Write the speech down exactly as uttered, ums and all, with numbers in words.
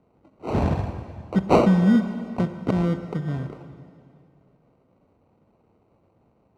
Опять такая тварь.